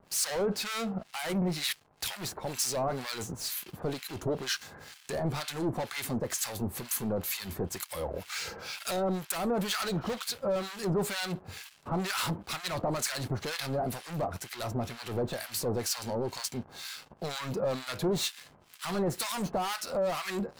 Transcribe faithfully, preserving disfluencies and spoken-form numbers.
sollte eigentlich, ich traue mich kaum zu sagen, weil das ist völlig utopisch, der Amp hat eine U V P von sechstausendfünfhundertvierundvierzig Euro. Ähm, da haben wir natürlich alle geguckt, ähm, insofern haben wir, haben wir auch damals gar nicht bestellt, haben wir einfach unbeachtet gelassen nach dem Motto, welcher Amp soll sechstausend Euro kosten. Und ähm, natürlich haben wir ihn jetzt doch am Start, äh, haben ihn